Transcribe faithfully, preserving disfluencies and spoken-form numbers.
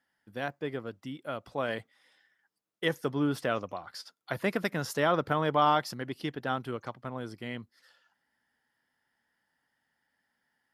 that big of a de- uh, play if the Blues stay out of the box. I think if they can stay out of the penalty box and maybe keep it down to a couple penalties a game,